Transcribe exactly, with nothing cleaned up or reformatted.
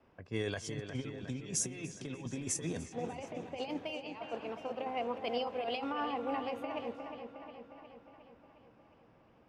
a que la gente que lo utilice, que lo utilice bien. Me parece excelente porque nosotros hemos tenido problemas algunas veces